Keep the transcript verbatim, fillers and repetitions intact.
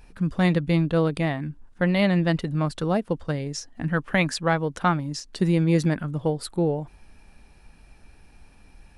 complained of being dull again, for Nan invented the most delightful plays, and her pranks rivaled Tommy's, to the amusement of the whole school.